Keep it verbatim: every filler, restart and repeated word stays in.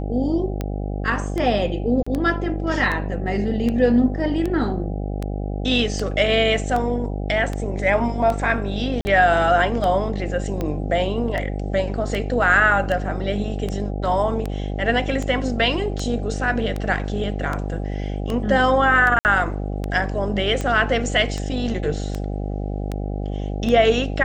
o, a série, o, uma temporada, mas o livro eu nunca li, não. Isso, é, são, é assim, é uma família lá em Londres, assim, bem, bem conceituada, família rica de nome. Era naqueles tempos bem antigos, sabe, retra- que retrata. Então, hum. a, a condessa lá teve sete filhos. E aí,